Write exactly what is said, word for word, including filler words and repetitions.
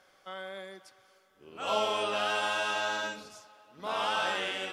Lowlands, my